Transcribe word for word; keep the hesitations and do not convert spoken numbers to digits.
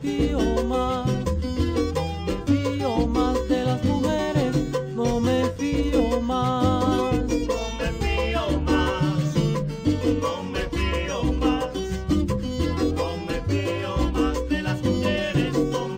fío más, no me fío más de las mujeres, no me fío más. No me fío más, no me fío más, no me fío más de las mujeres, no